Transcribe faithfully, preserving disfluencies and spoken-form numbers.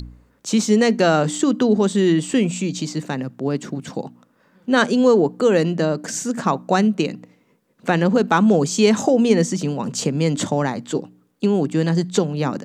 其实那个速度或是顺序其实反而不会出错。那因为我个人的思考观点反而会把某些后面的事情往前面抽来做，因为我觉得那是重要的。